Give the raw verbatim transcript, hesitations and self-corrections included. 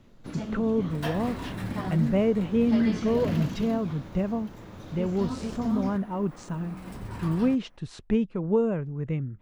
told the watch and bade him go and tell the devil there was someone outside who wished to speak a word with him.